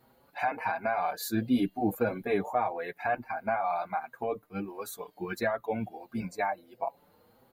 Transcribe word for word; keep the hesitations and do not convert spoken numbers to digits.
潘塔纳尔湿地部分被划为潘塔纳尔马托格罗索国家公国并加以保。